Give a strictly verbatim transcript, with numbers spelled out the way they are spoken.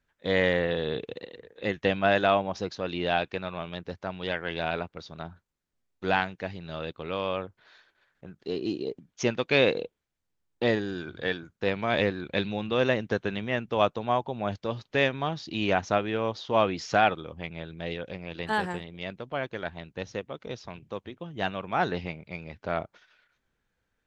Eh, el tema de la homosexualidad que normalmente está muy arraigada a las personas blancas y no de color. En- Y, y siento que el, el tema, el, el mundo del entretenimiento ha tomado como estos temas y ha sabido suavizarlos en el medio, en el Ajá. entretenimiento para que la gente sepa que son tópicos ya normales en, en esta,